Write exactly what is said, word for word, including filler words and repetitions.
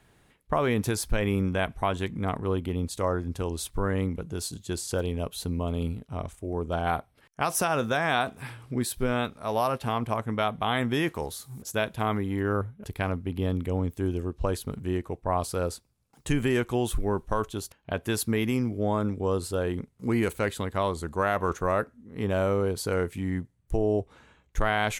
Probably anticipating that project not really getting started until the spring, but this is just setting up some money uh, for that. Outside of that, we spent a lot of time talking about buying vehicles. It's that time of year to kind of begin going through the replacement vehicle process. Two vehicles were purchased at this meeting. One was a, we affectionately call it a grabber truck. You know, so if you pull trash